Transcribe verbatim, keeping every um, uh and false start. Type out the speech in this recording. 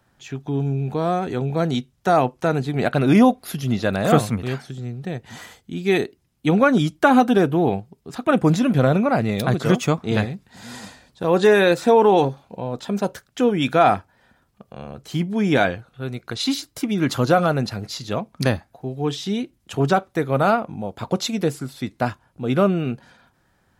죽음과 연관이 있다 없다는 지금 약간 의혹 수준이잖아요. 그렇습니다. 의혹 수준인데 이게 연관이 있다 하더라도 사건의 본질은 변하는 건 아니에요. 아, 그렇죠. 예. 네. 자, 어제 세월호 참사 특조위가 어, 디브이알 그러니까 씨씨티비를 저장하는 장치죠. 네. 그것이 조작되거나 뭐 바꿔치기 됐을 수 있다. 뭐 이런